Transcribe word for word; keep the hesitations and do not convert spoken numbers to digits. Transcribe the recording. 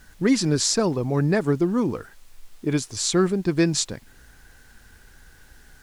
Reason is seldom or never the ruler. It is the servant of instinct.